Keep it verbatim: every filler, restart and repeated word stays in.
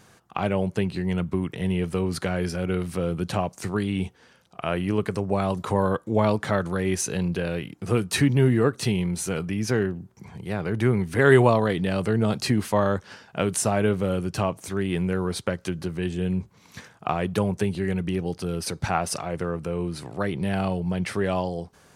I don't think you're going to boot any of those guys out of uh, the top three. Uh, you look at the wild card, wild card race, and uh, the two New York teams, uh, these are, yeah, they're doing very well right now. They're not too far outside of uh, the top three in their respective division. I don't think you're going to be able to surpass either of those right now. Montreal